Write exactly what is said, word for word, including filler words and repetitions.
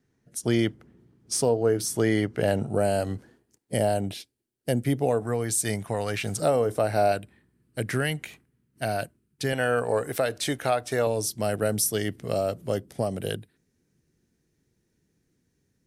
sleep, slow wave sleep, and R E M. And and people are really seeing correlations. Oh, if I had a drink at dinner, or if I had two cocktails, my R E M sleep uh, like plummeted.